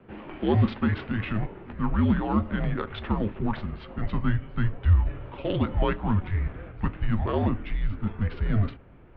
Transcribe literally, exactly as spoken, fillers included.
On the space station, there really aren't any external forces, and so they, they do call it micro-G, but the amount of G's that they see in the